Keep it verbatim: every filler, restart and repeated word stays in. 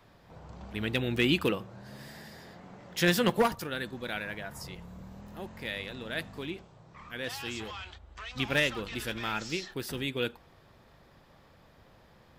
Rimettiamo un veicolo. Ce ne sono quattro da recuperare, ragazzi. Ok, allora eccoli. Adesso io vi prego di fermarvi. Questo veicolo è...